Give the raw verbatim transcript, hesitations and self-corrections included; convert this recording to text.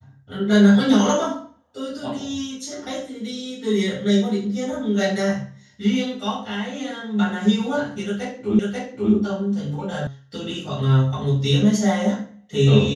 Đà Nẵng nó nhỏ lắm không? Tôi tôi Ồ, đi xe máy thì đi từ điểm này qua điểm kia nó cũng gần à. Riêng có cái à, Bà Nà Hills á thì nó cách trung nó cách trung ừ, tâm thành phố Đà Nẵng tôi đi khoảng à, khoảng một tiếng lái xe á, thì ừ.